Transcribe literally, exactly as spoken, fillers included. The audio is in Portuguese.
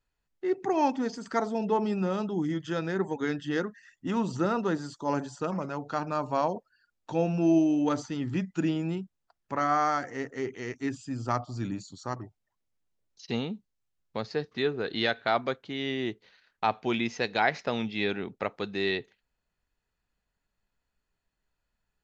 E pronto, esses caras vão dominando o Rio de Janeiro, vão ganhando dinheiro e usando as escolas de samba, né, o carnaval, como assim vitrine para esses atos ilícitos, sabe? Sim, com certeza. E acaba que a polícia gasta um dinheiro para poder